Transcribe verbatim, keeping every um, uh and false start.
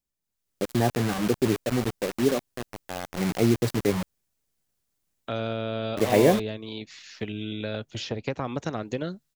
سمعت ان عندكم بيهتموا بالتقدير اكتر من اي قسم تاني. اه دي آه، حقيقة؟ يعني في ال- في الشركات عامة عندنا